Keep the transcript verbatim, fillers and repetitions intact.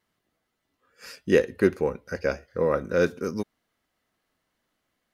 Yeah, good point. Okay, all right. Uh,